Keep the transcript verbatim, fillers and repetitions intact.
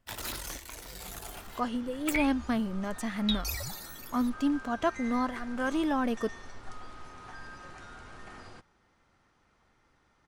कहिल्यै र्याम्पमा हिँड्न चाहन्न। अन्तिम पटक नराम्ररी लडेको